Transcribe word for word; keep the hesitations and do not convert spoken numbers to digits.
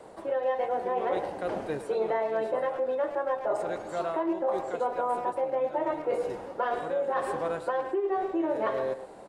広屋でございます。信頼をいただく皆様としっかりと仕事をさせていただく松浦松浦広屋。